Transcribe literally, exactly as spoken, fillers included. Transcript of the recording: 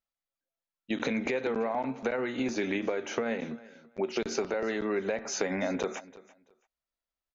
You can get around very easily by train, which is a very relaxing and affordable